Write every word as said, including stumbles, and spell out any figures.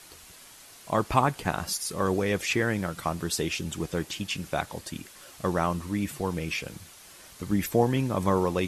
Our podcasts are a way of sharing our conversations with our teaching faculty around reformation, the reforming of our relationship